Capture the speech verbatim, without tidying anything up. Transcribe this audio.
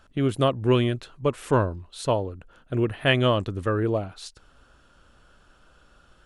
He was not brilliant, but firm, solid, and would hang on to the very last.